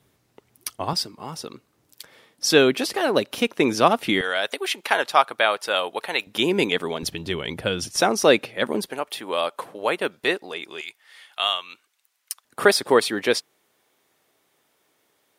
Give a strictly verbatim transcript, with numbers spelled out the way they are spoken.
Awesome, awesome. So just to kind of like kick things off here, I think we should kind of talk about uh, what kind of gaming everyone's been doing, because it sounds like everyone's been up to uh, quite a bit lately. Um, Chris, of course, you were just